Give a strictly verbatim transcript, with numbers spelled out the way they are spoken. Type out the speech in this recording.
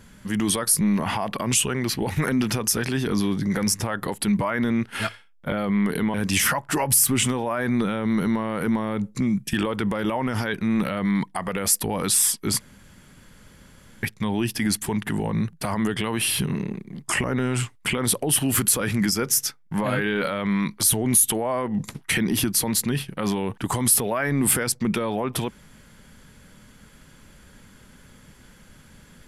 Wie du sagst, ein hart anstrengendes Wochenende tatsächlich. Also den ganzen Tag auf den Beinen. Ja. Ähm, immer die Shockdrops zwischen rein. Ähm, immer, immer die Leute bei Laune halten. Ähm, aber der Store ist, ist echt ein richtiges Pfund geworden. Da haben wir, glaube ich, ein kleine, kleines Ausrufezeichen gesetzt. Weil ja. ähm, so ein Store kenne ich jetzt sonst nicht. Also du kommst da rein, du fährst mit der Rolltreppe